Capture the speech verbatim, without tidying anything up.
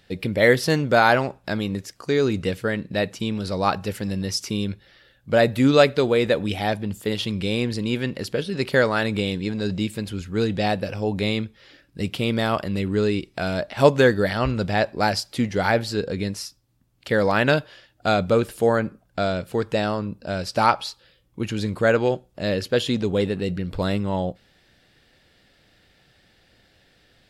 comparison, but I don't, I mean, it's clearly different. That team was a lot different than this team. But I do like the way that we have been finishing games, and even, especially the Carolina game, even though the defense was really bad that whole game, they came out and they really uh, held their ground in the last two drives against Carolina, uh, both four, uh, fourth down uh, stops, which was incredible, uh, especially the way that they'd been playing all